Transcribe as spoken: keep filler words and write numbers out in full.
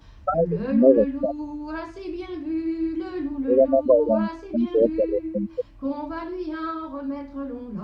Le loup, le loup a si bien vu, le loup, le loup a si bien vu, qu'on va lui en remettre long.